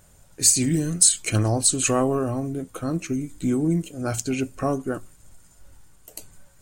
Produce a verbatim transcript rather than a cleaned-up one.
Students can also drive around the country during and after the program.